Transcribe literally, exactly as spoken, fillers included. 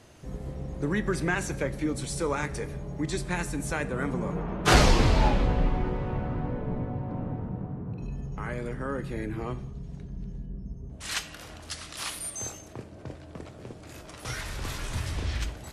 The Reaper's Mass Effect fields are still active. We just passed inside their envelope. Eye of the Hurricane, huh?